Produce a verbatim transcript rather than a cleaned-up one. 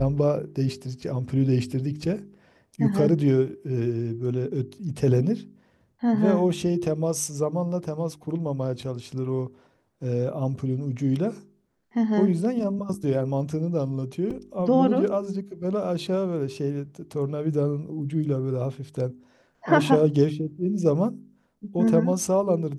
lamba değiştirdikçe, ampulü değiştirdikçe Hı yukarı hı. diyor e, böyle öt- itelenir Hı ve hı. o şey temas zamanla temas kurulmamaya çalışılır o e, ampulün ucuyla. Hı O hı. yüzden yanmaz diyor. Yani mantığını da anlatıyor. Ama bunu diyor Doğru. azıcık böyle aşağı böyle şey t- tornavidanın ucuyla böyle hafiften aşağı gevşettiğin zaman Hı o hı. temas sağlanır